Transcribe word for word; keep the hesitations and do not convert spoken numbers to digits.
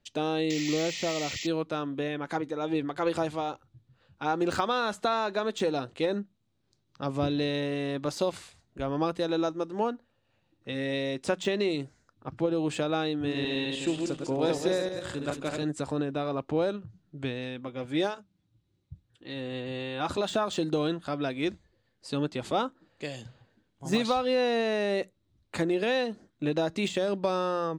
שתיים, לא ישר להכתיר אותם במכבי תל אביב, מכבי חיפה. המלחמה עשתה גם את שלה, כן? אבל uh, בסוף, גם אמרתי על אלעד מדמון, uh, צד שני, הפועל ירושלים uh, שוב קצת קורסת, דווקא אחרי ניצחון נהדר על הפועל, בגביע. Uh, אחלה שער של דוין, חייב להגיד, סיומת יפה. כן. זיו אריה, כנראה, לדעתי, יישאר